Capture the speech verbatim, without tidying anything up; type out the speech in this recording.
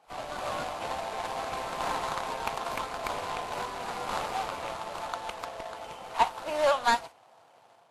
I feel my